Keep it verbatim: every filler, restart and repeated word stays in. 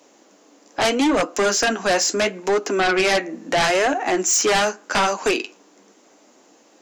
I knew a person who has met both Maria Dyer and Sia Kah Hui.